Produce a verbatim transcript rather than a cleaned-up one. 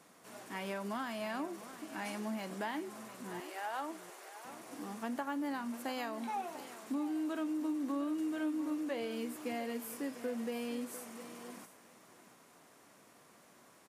Ayaw mo? Ayaw? Ayaw mo headband? Ayaw? Oh, kanta ka na lang. Sayaw. Boom, boom, boom, boom, boom, boom, bass. Got a super bass.